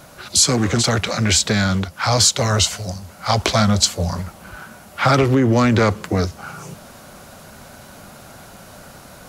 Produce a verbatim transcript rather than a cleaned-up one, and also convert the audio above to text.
so we can start to understand how stars form, how planets form. How did we wind up with